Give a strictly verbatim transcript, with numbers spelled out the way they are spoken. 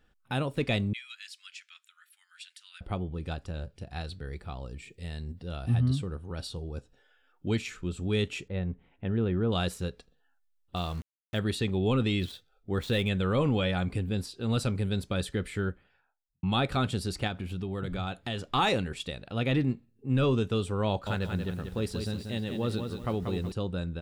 I don't think I knew as much about the Reformers until I probably got to, to Asbury College and uh, mm-hmm. had to sort of wrestle with which was which and, and really realize that um, every single one of these were saying in their own way, I'm convinced, unless I'm convinced by Scripture, my conscience is captive to the Word of God as I understand it. Like, I didn't know that those were all kind all of kind in different, different places, places. And, and it and wasn't, it wasn't probably, probably until then that